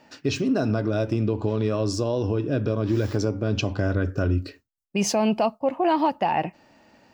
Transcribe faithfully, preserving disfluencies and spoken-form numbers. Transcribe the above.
És mindent meg lehet indokolni azzal, hogy ebben a gyülekezetben csak erre telik. Viszont akkor hol a határ?